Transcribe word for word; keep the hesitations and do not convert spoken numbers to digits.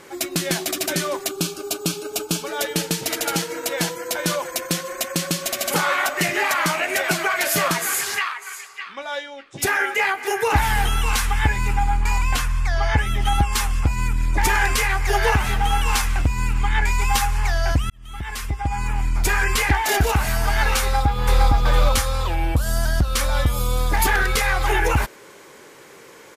Turn down for what? Turn down for what? Turn down for what? Turn down for what?